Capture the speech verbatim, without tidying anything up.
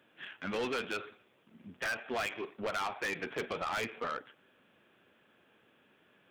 And those are just, that's like what I'll say the tip of the iceberg.